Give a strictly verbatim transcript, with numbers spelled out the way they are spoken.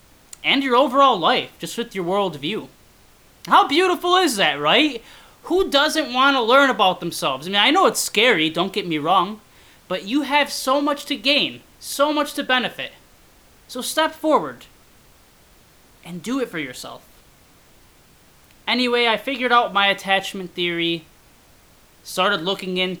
and your overall life, just with your worldview. How beautiful is that, right? Who doesn't want to learn about themselves? I mean, I know it's scary, don't get me wrong, but you have so much to gain, so much to benefit. So step forward and do it for yourself. Anyway, I figured out my attachment theory, started looking into